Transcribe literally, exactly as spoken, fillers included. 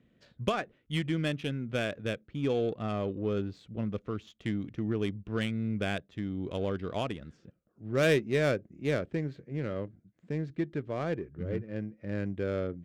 But you do mention that that Peele uh, was one of the first to to really bring that to a larger audience. Right. Yeah. Yeah. Things. You know. Things get divided. Right. Mm-hmm. And and uh,